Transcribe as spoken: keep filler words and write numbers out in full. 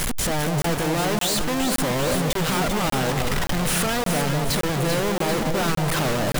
them by the large spoonful into hot lard and fry them to a very light brown color.